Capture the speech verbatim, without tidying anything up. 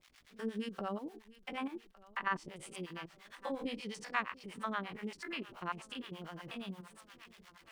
Go and ask the city, only to distract his mind from the street by speaking of other things.